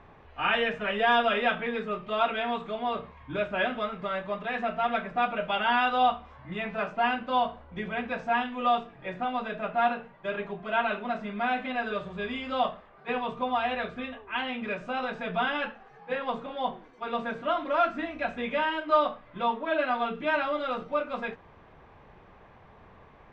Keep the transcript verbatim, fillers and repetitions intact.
Ahí estrellado, ahí a pie de soltar. Vemos cómo lo estrellaron contra esa tabla que está preparado. Mientras tanto, diferentes ángulos. Estamos de tratar de recuperar algunas imágenes de lo sucedido. Vemos cómo Aéreo Extreme ha ingresado ese bat. Vemos cómo pues, los Strong Brock siguen castigando. Lo vuelven a golpear a uno de los puercos.